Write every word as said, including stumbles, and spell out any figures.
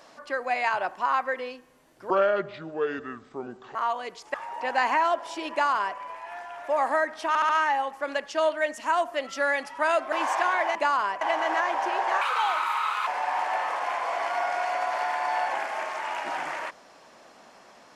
worked her way out of poverty, graduated from college, to the help she got for her child from the Children's Health Insurance Program we started got in the nineteen nineties.